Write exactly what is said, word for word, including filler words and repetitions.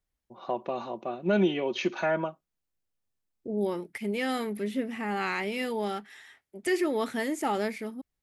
好吧，好吧，那你有去拍吗？我肯定不去拍啦，因为我，这是我很小的时候。